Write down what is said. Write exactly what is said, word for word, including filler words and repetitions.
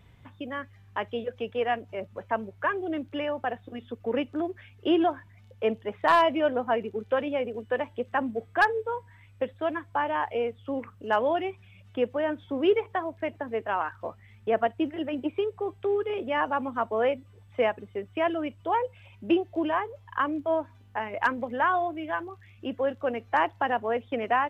páginas aquellos que quieran, eh, están buscando un empleo para subir su currículum, y los empresarios, los agricultores y agricultoras que están buscando personas para eh, sus labores, que puedan subir estas ofertas de trabajo. Y a partir del veinticinco de octubre ya vamos a poder, sea presencial o virtual, vincular ambos, eh, ambos lados, digamos, y poder conectar para poder generar